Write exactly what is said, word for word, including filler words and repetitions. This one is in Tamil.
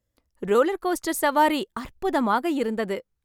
ரோலர் கோஸ்டர் சவாரி அற்புதமாக இருந்தது